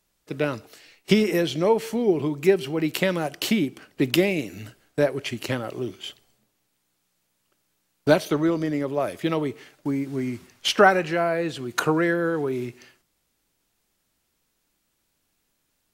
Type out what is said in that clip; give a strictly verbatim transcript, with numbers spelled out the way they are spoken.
it down. He is no fool who gives what he cannot keep to gain that which he cannot lose. That's the real meaning of life. You know, we, we, we strategize, we career, we